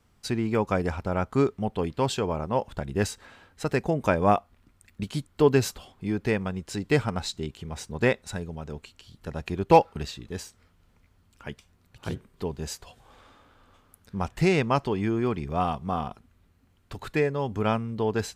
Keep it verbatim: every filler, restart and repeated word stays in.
ツリー業界で働く元井と塩原のふたりです。さて今回はリキッドですというテーマについて話していきますので、最後までお聞きいただけると嬉しいです。はい、リキッドですと、はい、まあテーマというよりはまあ特定のブランドです